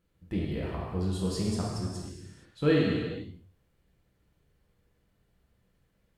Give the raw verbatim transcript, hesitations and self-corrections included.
定也好，或是说欣赏自己。所以